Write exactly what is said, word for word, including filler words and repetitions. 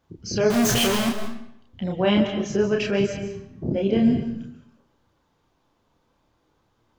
The servants came and went with silver trays laden.